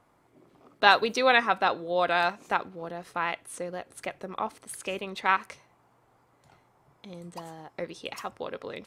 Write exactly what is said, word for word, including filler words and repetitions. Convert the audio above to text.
But we do want to have that water, that water fight, so let's get them off the skating track. And uh, over here, have water balloon